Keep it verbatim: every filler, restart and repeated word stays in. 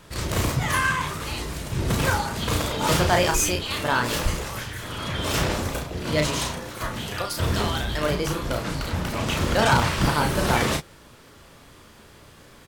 Posso tady asi bránit. Ježiš. Neboli disruptor. Dobrá, aha, dobrá.